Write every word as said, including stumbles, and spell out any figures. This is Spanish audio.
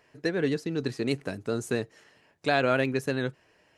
Pero yo soy nutricionista, entonces, claro, ahora ingresé en el